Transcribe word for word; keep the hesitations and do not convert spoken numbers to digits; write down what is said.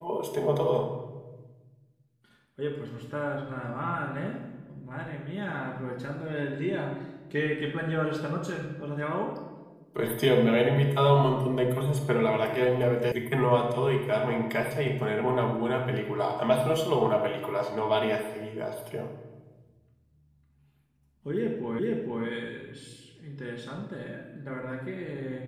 Os tengo todo. Oye, pues no estás nada mal, ¿eh? Madre mía, aprovechando el día. ¿Qué, qué plan llevas esta noche? ¿Vas a hacer algo? Pues tío, me habían invitado a un montón de cosas, pero la verdad que a mí me apetece decir que no a todo y quedarme en casa y ponerme una buena película. Además, no solo una película, sino varias seguidas, tío. Oye, pues, oye, pues interesante, ¿eh? La verdad que